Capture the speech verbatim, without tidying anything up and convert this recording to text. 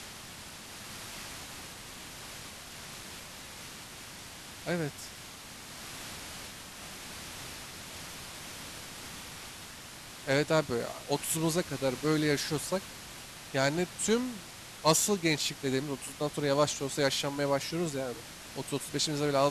Evet. Evet abi, otuzumuza kadar böyle yaşıyorsak yani tüm asıl gençlik dediğimiz otuzdan sonra yavaş da olsa yaşlanmaya başlıyoruz ya abi. otuz otuz beşimize bile